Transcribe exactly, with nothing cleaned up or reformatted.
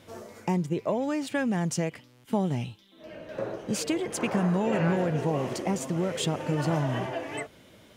and the always romantic Folly. The students become more and more involved as the workshop goes on.